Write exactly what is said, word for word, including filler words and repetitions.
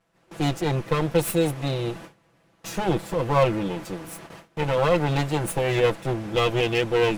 which encompasses the truth of all religions. You know, all religions say you have to love your neighbor as